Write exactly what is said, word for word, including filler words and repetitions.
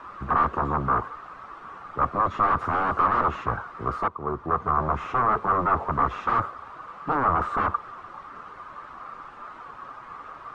брата за брат. В отличие от своего товарища, высокого и плотного мужчины, он был худощав и невысок.